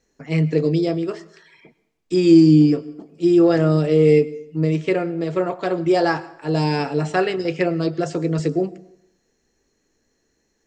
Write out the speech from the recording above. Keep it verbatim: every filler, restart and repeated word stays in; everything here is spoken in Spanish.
entre comillas, amigos. Y, y bueno, eh, me dijeron, me fueron a buscar un día a la, a la, a la sala y me dijeron no hay plazo que no se cumpla.